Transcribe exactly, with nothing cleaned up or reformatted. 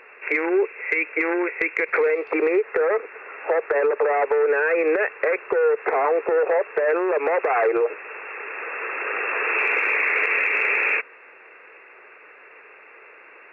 Q, C Q, six twenty meter, Hotel Bravo nine, Echo Tango Hotel Mobile.